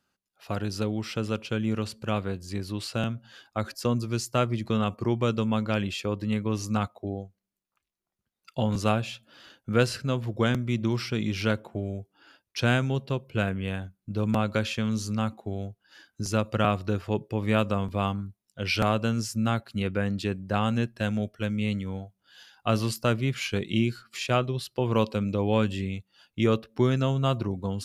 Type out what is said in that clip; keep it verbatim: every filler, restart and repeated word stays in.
Faryzeusze zaczęli rozprawiać z Jezusem, a chcąc wystawić Go na próbę, domagali się od Niego znaku. On zaś westchnął w głębi duszy i rzekł: czemu to plemię domaga się znaku? Zaprawdę powiadam wam, żaden znak nie będzie dany temu plemieniu. A zostawiwszy ich, wsiadł z powrotem do łodzi i odpłynął na drugą